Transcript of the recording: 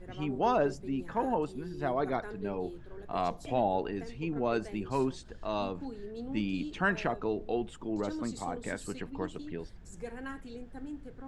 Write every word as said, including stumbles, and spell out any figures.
He was the co-host, and this is how I got to know uh, Paul, is he was the host of the Turnchuckle Old School Wrestling Podcast, which of course appeals